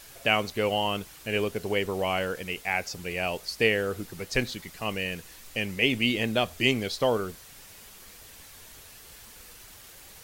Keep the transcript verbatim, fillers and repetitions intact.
Downs go on, and they look at the waiver wire, and they add somebody else there who could potentially could come in and maybe end up being the starter.